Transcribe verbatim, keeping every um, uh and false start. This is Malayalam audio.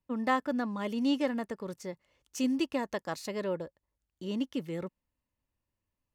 ഉണ്ടാക്കുന്ന മലിനീകരണത്തെക്കുറിച്ച് ചിന്തിക്കാത്ത കർഷകരോട് എനിക്ക് വെറുപ്പാ.